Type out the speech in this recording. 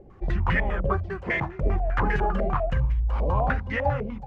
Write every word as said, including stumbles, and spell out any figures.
You can, but you can't. Oh, yeah, he